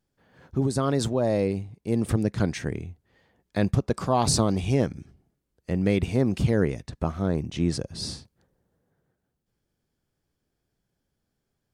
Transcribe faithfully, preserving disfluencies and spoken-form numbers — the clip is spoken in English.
who was on his way in from the country, and put the cross on him and made him carry it behind Jesus.